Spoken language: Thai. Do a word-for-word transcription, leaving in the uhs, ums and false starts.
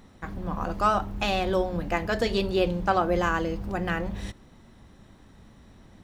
คุณหมอแล้วก็แอร์ลงเหมือนกันก็จะเย็นๆตลอดเวลาเลยวันนั้น